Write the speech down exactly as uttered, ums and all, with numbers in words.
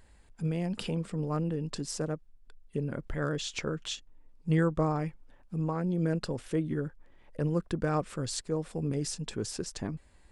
A man came from London to set up in a parish church nearby, a monumental figure, and looked about for a skillful mason to assist him.